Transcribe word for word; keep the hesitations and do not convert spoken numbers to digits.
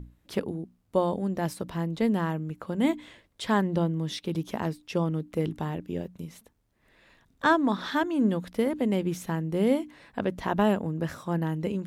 که او با اون دست و پنجه نرم میکنه چندان مشکلی که از جان و دل بر بیاد نیست. اما همین نکته به نویسنده و به تبع اون به خواننده این